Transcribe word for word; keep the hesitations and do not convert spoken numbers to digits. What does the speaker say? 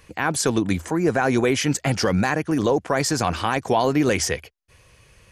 Absolutely free evaluations and dramatically low prices on high-quality LASIK.